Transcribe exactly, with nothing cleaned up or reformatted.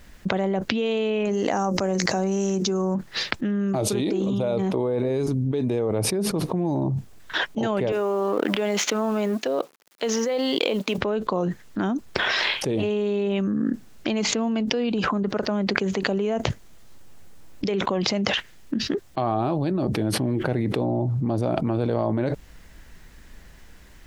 para la piel, ah, para el cabello, mmm, ¿Ah, sí? O sea, tú eres vendedora, ¿sí? Eso es como... No, okay. yo, yo en este momento, ese es el, el tipo de call, ¿no? Sí. Eh, en este momento dirijo un departamento que es de calidad del call center. Uh-huh. Ah, bueno, tienes un carguito más, a, más elevado. Mira,